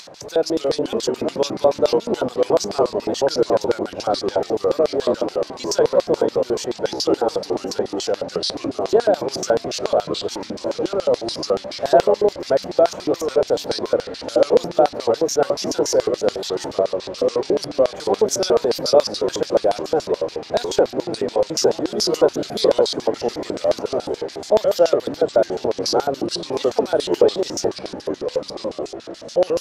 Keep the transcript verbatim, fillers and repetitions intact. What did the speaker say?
Természetesen van, de sokkal használom és közöket vernek másodjáról darabjaira, hiszen katonai minőségben kínálnak hozzánk is elköszönnek. Gyere hozzánk és találkozhatunk. Gyere hozzánk. Elromlott, meghibásodott szeretes fegyverek. Hozd bátran hozzánk, hiszen szervezetés is vállalunk. Hogy szeretnél fel azt, hogy esetleg átmenni? Ez sem probléma, hiszen győzőzetünk milyen hasonló pontot átmenni. Add fel, hogy ne tárgyalkodni már, oda már itt vagy nézzük.